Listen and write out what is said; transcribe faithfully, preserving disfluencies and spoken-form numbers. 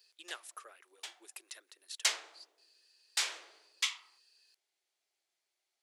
Enough, cried Will, with contempt in his tones.